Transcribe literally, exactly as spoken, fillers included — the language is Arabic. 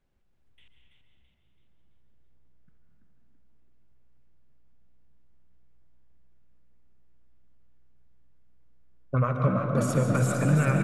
انا معاك طبعا، بس بس خلينا